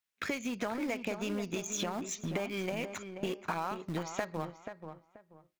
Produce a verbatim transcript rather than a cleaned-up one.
président de l'Académie des sciences, belles lettres et arts de Savoie.